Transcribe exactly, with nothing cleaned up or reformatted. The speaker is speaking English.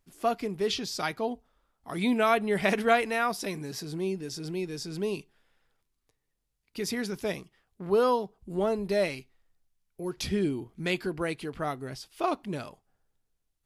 fucking vicious cycle? Are you nodding your head right now saying, this is me, this is me, this is me? Because here's the thing. Will one day or two make or break your progress? Fuck no.